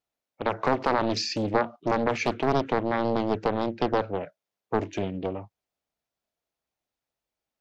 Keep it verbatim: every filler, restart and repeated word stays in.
Raccolta la missiva, l'ambasciatore tornò immediatamente dal re, porgendola.